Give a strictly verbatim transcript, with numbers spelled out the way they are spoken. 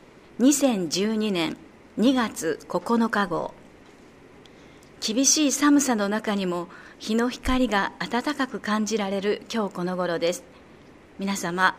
にせんじゅうにねんにがつここのか号。厳しい寒さの中にも日の光が暖かく感じられる今日この頃です。皆様